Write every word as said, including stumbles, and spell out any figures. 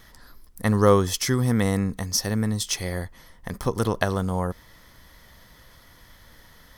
And Rose drew him in and set him in his chair and put little Elinor